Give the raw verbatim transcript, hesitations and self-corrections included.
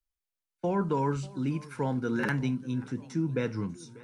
Four doors lead from the landing into two bedrooms.